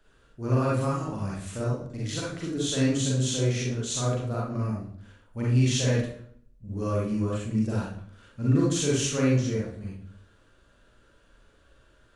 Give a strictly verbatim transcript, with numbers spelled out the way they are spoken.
Well, I vow I felt exactly the same sensation at sight of that man when he said, "Why you ask me that?" and looked so strangely at me.